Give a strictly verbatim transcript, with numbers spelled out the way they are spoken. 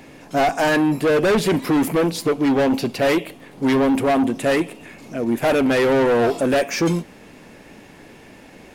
Uh, and uh, those improvements that we want to take, we want to undertake. Uh, we've had a mayoral election.